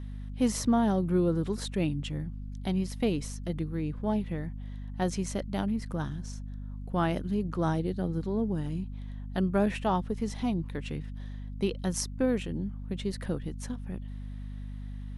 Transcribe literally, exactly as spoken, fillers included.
His smile grew a little stranger, and his face a degree whiter, as he set down his glass, quietly glided a little away, and brushed off with his handkerchief the aspersion which his coat had suffered.